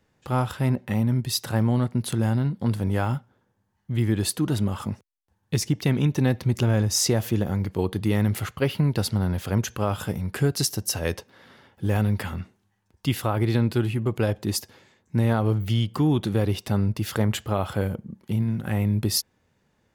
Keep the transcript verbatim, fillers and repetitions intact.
Sprache in einem bis drei Monaten zu lernen? Und wenn ja, wie würdest du das machen? Es gibt ja im Internet mittlerweile sehr viele Angebote, die einem versprechen, dass man eine Fremdsprache in kürzester Zeit lernen kann. Die Frage, die dann natürlich überbleibt, ist, naja, aber wie gut werde ich dann die Fremdsprache in ein bis